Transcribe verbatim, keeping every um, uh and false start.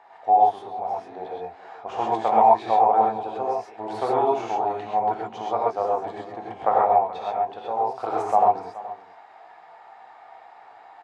қоғысыз мәселелері. Ошол тармакты алып жатабыз. Сөйлөп ушул эки миң он төртүнчү жылга да бир программа чыгарып жатабыз. Кыргызстандын